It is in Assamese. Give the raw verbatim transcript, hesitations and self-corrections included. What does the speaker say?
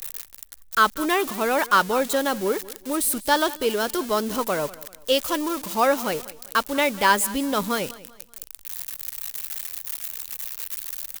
আপোনাৰ ঘৰৰ আৱৰ্জনাবোৰ মোৰ চোতালত পেলোৱাটো বন্ধ কৰক। এইখন মোৰ ঘৰ হয়, আপোনাৰ ডাষ্টবিন নহয়!